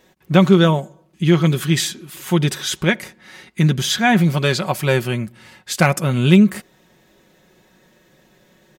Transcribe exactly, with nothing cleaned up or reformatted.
Dank u wel, Jurgen de Vries, voor dit gesprek. In de beschrijving van deze aflevering staat een link